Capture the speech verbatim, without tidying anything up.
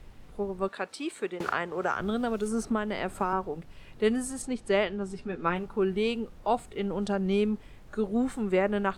provokativ für den einen oder anderen, aber das ist meine Erfahrung. Denn es ist nicht selten, dass ich mit meinen Kollegen oft in Unternehmen gerufen werde nach